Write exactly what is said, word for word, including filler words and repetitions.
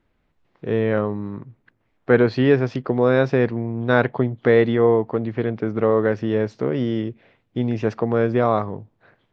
Eh, um, pero sí, es así como de hacer un narco imperio con diferentes drogas y esto, y inicias como desde abajo.